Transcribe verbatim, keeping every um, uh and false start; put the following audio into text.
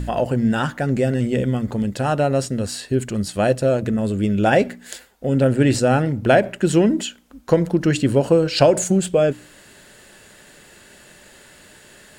Auch im Nachgang gerne hier immer einen Kommentar da lassen, das hilft uns weiter, genauso wie ein Like. Und dann würde ich sagen, bleibt gesund, kommt gut durch die Woche, schaut Fußball.